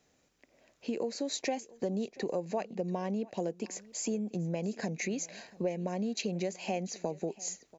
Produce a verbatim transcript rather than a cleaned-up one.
He also stressed the need to avoid the money politics seen in many countries where money changes hands for votes.